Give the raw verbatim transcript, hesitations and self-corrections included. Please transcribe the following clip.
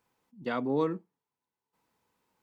Jaɓowol